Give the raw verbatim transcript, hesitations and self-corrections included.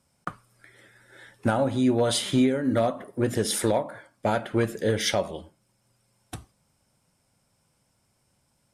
Now he was here not with his flock, but with a shovel.